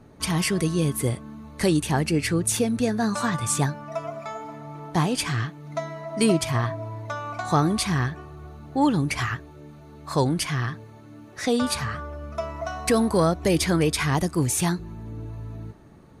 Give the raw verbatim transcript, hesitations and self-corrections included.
茶树的叶子可以调制出千变万化的香，白茶、绿茶、黄茶、乌龙茶、红茶、黑茶，中国被称为茶的故乡。